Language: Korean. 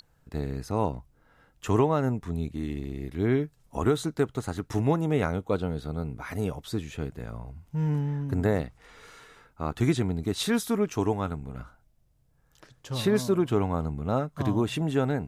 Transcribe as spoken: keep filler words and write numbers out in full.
대해서 조롱하는 분위기를 어렸을 때부터 사실 부모님의 양육 과정에서는 많이 없애주셔야 돼요. 음. 근데 아, 되게 재밌는 게 실수를 조롱하는 문화. 그쵸. 실수를 조롱하는 문화 그리고 어. 심지어는